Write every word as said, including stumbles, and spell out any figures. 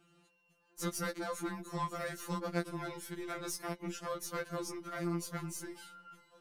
Zurzeit laufen in Chorwey Vorbereitungen für die Landesgartenschau zweitausenddreiundzwanzig.